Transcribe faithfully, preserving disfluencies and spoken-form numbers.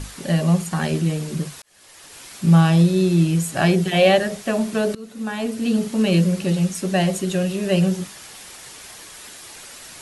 é, lançar ele ainda. Mas a ideia era ter um produto mais limpo mesmo, que a gente soubesse de onde vem os